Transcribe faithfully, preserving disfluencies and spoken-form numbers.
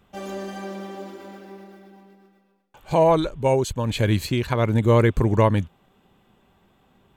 حال با عثمان شریفی خبرنگار پروگرام